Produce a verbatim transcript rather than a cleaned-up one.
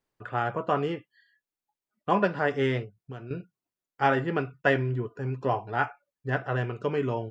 คลาย เพราะตอนนี้ น้องแตงไทยเองเหมือนอะไรที่มันเต็มอยู่เต็มกล่องแล้ว ยัดอะไรมันก็ไม่ลง